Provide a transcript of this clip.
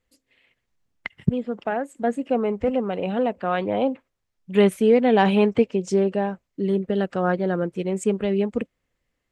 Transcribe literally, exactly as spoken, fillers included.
Mis papás básicamente le manejan la cabaña a él. Reciben a la gente que llega, limpian la cabaña, la mantienen siempre bien